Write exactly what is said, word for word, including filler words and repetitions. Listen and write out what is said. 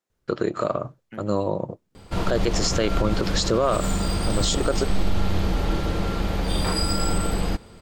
トというか、うんあの、解決したいポイントとしては、あの、就活